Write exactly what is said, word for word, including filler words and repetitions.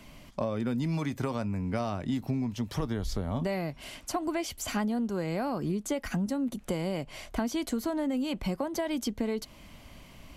어, 이런 인물이 들어갔는가 이 궁금증 풀어드렸어요. 네, 천구백십사 년도에요. 일제강점기 때 당시 조선은행이 백 원짜리 지폐를